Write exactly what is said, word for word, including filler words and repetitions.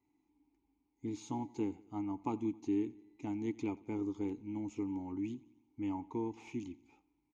Il sentait, à n'en pas douter, qu'un éclat perdrait non seulement lui, mais encore Philippe.